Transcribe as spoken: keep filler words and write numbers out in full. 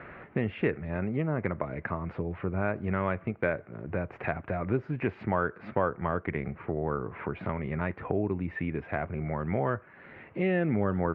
then shit, man, you're not going to buy a console for that. You know, I think that uh, that's tapped out. This is just smart, smart marketing for, for Sony, and I totally see this happening more and more, and more and more